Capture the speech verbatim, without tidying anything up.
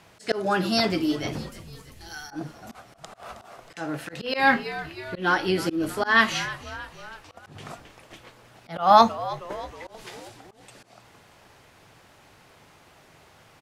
Let's go one-handed even. Um, cover for here. You're not using the flash at all.